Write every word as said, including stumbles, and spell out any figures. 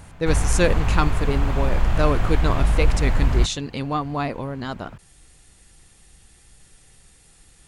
There was a certain comfort in the work, though it could not affect her condition in one way or another.